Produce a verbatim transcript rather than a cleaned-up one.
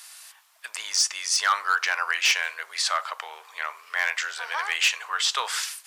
these these younger generation, we saw a couple, you know, managers of uh-huh. innovation who are still f-